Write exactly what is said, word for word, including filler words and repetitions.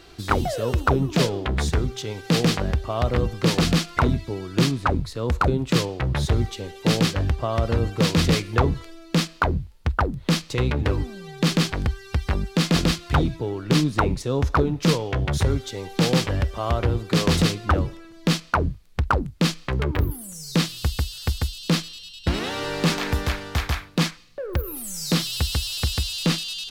Losing self-control, searching for that pot of gold. People losing self-control, searching for that pot of gold. Take note, take note. People losing self-control, searching for that pot of gold. Take note.